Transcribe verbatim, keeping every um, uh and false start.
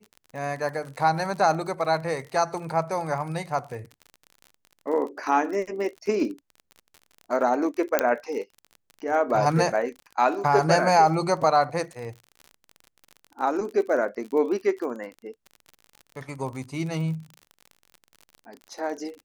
अ, क्या कहते खाने में थे आलू के पराठे, क्या तुम खाते होंगे, हम नहीं खाते। ओ, खाने में थी और आलू के पराठे। क्या बात है खाने भाई। आलू के खाने में पराठे। आलू के पराठे थे। आलू के पराठे गोभी के क्यों नहीं थे? क्योंकि गोभी थी नहीं। अच्छा जी।